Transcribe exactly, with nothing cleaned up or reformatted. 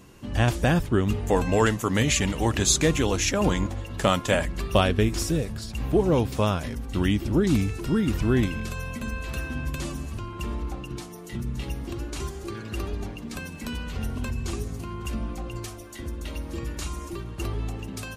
half bathroom. For more information or to schedule a showing, contact five eight six, four zero five, three three three three.